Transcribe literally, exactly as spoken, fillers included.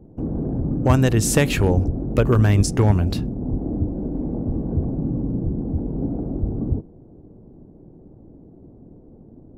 one that is sexual but remains dormant.